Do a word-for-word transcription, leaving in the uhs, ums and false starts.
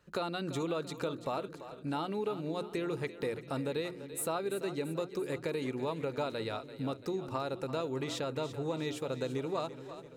Canaan ಜೂಲಾಜಿಕಲ್ park ನಾನೂರ ಮೂವತ್ತೇಳು hectare ಅಂದರೆ ಸಾವಿರದ ಎಂಬತ್ತು ಎಕರೆ ಇರುವ ಮೃಗಾಲಯ ಮತ್ತು ಭಾರತದ ಒಡಿಶಾದ ಭುವನೇಶ್ವರದಲ್ಲಿರುವ